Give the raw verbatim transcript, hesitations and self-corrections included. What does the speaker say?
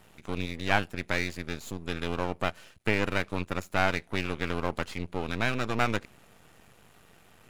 con gli altri paesi del sud dell'Europa per contrastare quello che l'Europa ci impone, ma è una domanda che